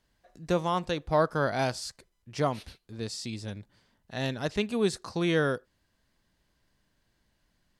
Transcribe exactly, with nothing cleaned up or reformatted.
Devontae Parker-esque jump this season. And I think it was clear